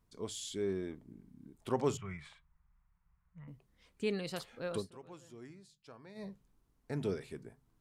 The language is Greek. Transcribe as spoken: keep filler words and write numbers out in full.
ως ε, τρόπος ζωής. Mm. Τι εννοείς, ας... Τον τρόπο ζωής, τσαμέ, δεν το δέχεται.